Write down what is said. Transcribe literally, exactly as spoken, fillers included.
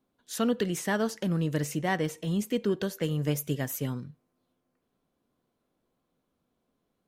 Son utilizados en universidades e institutos de investigación.